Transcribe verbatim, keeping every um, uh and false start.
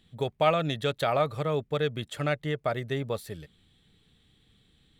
ଗୋପାଳ ନିଜ ଚାଳଘର ଉପରେ ବିଛଣାଟିଏ ପାରିଦେଇ ବସିଲେ ।